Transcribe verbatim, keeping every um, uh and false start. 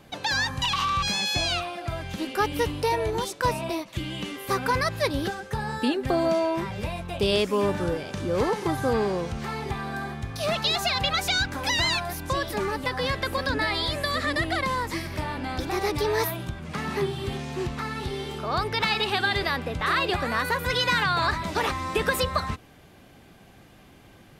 部活ってもしかして魚釣り？ピンポーン。堤防部へようこそ。救急車呼びましょう。スポーツ全くやったことないインドア派だから。いただきます。こんくらいでへばるなんて体力なさすぎだろ。ほらデコ尻尾。